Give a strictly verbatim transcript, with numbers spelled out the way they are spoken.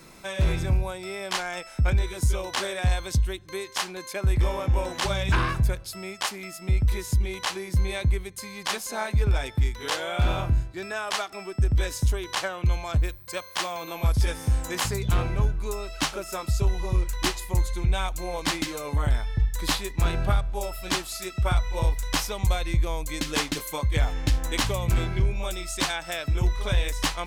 In one year, man, a nigga so great. I have a straight bitch in the telly going both ways. Touch me, tease me, kiss me, please me. I give it to you just how you like it, girl. You're now rocking with the best. Straight pound on my hip, Teflon on my chest. They say I'm no good, cause I'm so hood. Rich folks do not want me around. Cause shit might pop off, and if shit pop off, somebody gon' get laid the fuck out. They call me new money, say I have no class. I'm